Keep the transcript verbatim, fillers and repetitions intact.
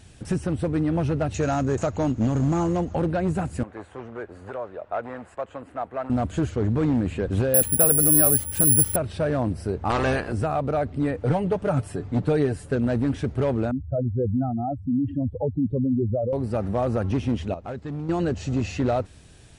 System sobie nie może dać rady z taką normalną organizacją tej służby zdrowia. A więc patrząc na plan na przyszłość, boimy się, że szpitale będą miały sprzęt wystarczający, ale zabraknie rąk do pracy. I to jest ten największy problem także dla nas, i myśląc o tym, co będzie za rok, za dwa, za dziesięć lat. Ale te minione trzydzieści lat